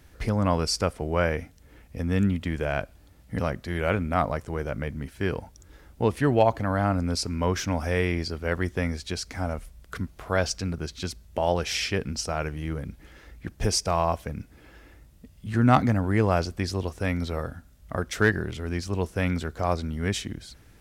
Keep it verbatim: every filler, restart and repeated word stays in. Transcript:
peeling all this stuff away, and then you do that, you're like, dude, I did not like the way that made me feel. Well, if you're walking around in this emotional haze of everything is just kind of compressed into this just ball of shit inside of you, and you're pissed off, and you're not going to realize that these little things are, are triggers, or these little things are causing you issues.